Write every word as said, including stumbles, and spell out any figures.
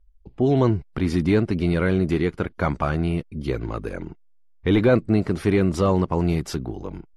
Пулман – президент и генеральный директор компании «Генмодем». Элегантный конференц-зал наполняется гулом.